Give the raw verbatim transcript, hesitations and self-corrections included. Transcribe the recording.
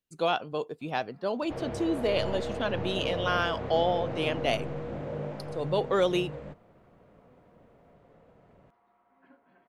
Go out and vote if you haven't. Don't wait till Tuesday unless you're trying to be in line all damn day. So vote early.